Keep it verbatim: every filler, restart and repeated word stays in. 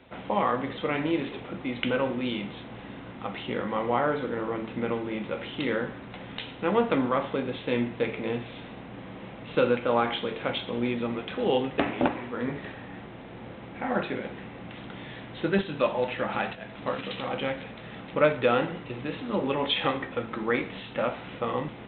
far, because what I need is to put these metal leads up here. My wires are going to run to metal leads up here, and I want them roughly the same thickness so that they'll actually touch the leads on the tool that they need to bring power to it. So this is the ultra high-tech part of the project. What I've done is this is a little chunk of great stuff foam